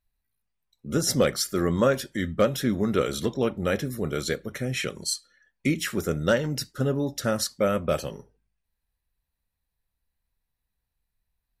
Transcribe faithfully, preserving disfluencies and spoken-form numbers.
This makes the remote Ubuntu windows look like native Windows applications, each with a named pinnable taskbar button.